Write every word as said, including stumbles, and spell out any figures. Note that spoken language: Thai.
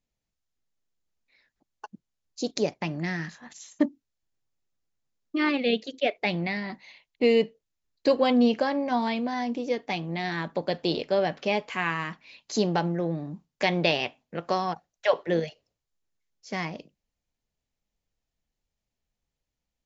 ขี้เกียจแต่งหน้าค่ะ ง่ายเลยขี้เกียจแต่งหน้าคือทุกวันนี้ก็น้อยมากที่จะแต่งหน้าปกติก็แบบแค่ทาครีมบำรุงกันแดดแล้วก็จบเลยใช่